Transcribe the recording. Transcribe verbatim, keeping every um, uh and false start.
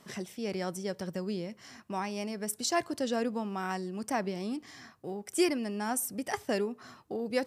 خلفية رياضية وتغذوية معينة، بس بيشاركوا تجاربهم مع المتابعين، وكتير من الناس بيتأثروا وبيعتبروا